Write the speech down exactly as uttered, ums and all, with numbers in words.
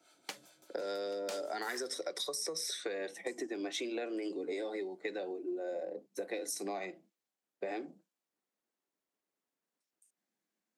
آه، انا عايز أتخ- اتخصص في في حته الماشين ليرنينج والاي اي وكده والذكاء الصناعي، فاهم؟